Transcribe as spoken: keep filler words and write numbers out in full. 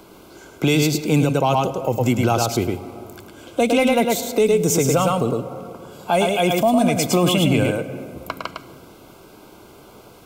placed in the path of the blast wave. Like, let, let's take this example. I, I form an explosion here.